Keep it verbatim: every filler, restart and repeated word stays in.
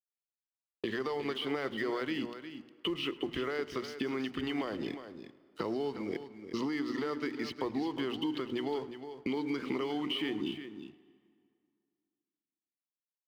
И когда он начинает говорить, тут же упирается в стену непонимания. Холодные, злые взгляды из-под лобья ждут от него нудных нравоучений.